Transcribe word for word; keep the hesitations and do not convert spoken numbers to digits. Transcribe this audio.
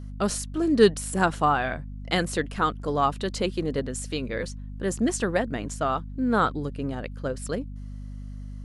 "A splendid sapphire," answered Count Galofta, taking it in his fingers, but as Mister Redmayne saw, not looking at it closely.